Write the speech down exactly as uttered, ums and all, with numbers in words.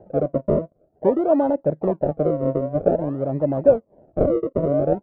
பெறப்பட்டு கொடூரமான தற்கொலை தாக்குதல் என்ற விசாரணையின் ஒரு அங்கமாக